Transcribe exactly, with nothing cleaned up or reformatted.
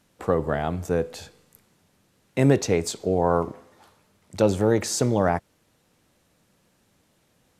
program that imitates or does very similar activities